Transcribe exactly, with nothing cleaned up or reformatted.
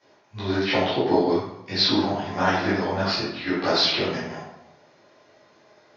Nous étions trop heureux, et souvent il m'arrivait de remercier Dieu passionnément.